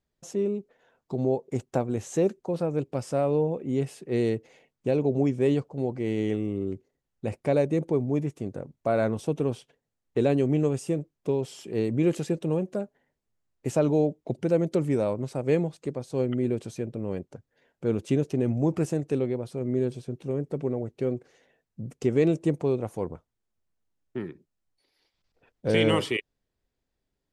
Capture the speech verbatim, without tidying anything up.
fácil como establecer cosas del pasado y es eh, y algo muy de ellos como que el- la escala de tiempo es muy distinta. Para nosotros el año mil novecientos, eh, mil ochocientos noventa es algo completamente olvidado. No sabemos qué pasó en mil ochocientos noventa, pero los chinos tienen muy presente lo que pasó en mil ochocientos noventa por una cuestión que ven el tiempo de otra forma. Mm. Sí, no, Eh, sí.